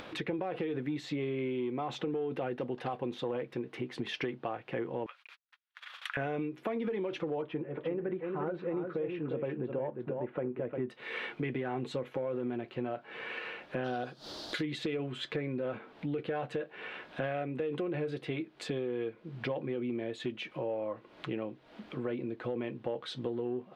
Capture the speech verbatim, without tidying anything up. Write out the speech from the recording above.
To come back out of the V C A master mode, I double tap on select and it takes me straight back out of it. Um, thank you very much for watching. If anybody has any questions about the D O P that they think I could maybe answer for them in a kind of uh, pre-sales kind of look at it, um, then don't hesitate to drop me a wee message or, you know, write in the comment box below.